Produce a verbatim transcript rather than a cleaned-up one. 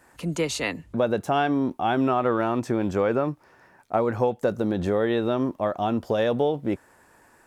condition. By the time I'm not around to enjoy them, I would hope that the majority of them are unplayable.